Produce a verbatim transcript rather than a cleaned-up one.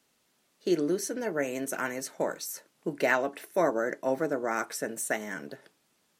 He loosened the reins on his horse, who galloped forward over the rocks and sand.